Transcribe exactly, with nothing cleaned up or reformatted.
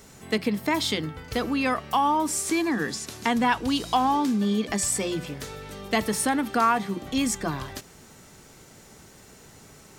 The confession that we are all sinners and that we all need a Savior, that the Son of God, who is God,